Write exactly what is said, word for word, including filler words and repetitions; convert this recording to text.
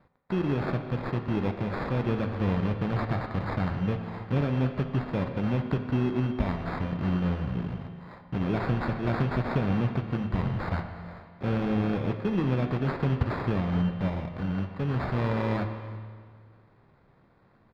Tullio sta per capire che serio davvero, che lo sta scherzando, era molto più forte, molto più intenso, il, il, la, senza, la sensazione è molto più intensa. E, e quindi mi ha dato questa impressione un po', come se